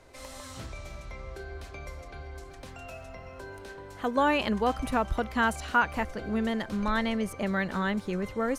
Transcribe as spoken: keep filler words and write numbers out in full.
Hello and welcome to our podcast, Heart Catholic Women. My name is Emma and I'm here with Rose.